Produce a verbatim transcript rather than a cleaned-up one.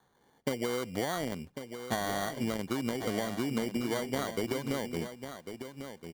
And where Brian uh, Landry may, Landry may be right now. They don't know. They, right now. They don't know. They